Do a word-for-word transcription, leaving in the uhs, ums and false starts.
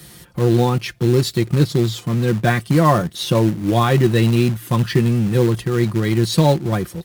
or launch ballistic missiles from their backyards. So why do they need functioning military-grade assault rifles?